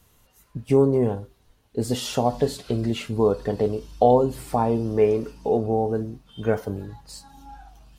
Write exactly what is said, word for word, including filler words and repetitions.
"Unua" is the shortest English word containing all five main vowel graphemes.